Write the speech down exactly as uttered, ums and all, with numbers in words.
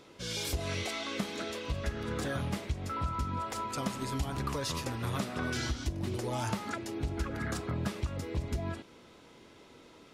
Yeah. Time for this mind the question and I wonder why.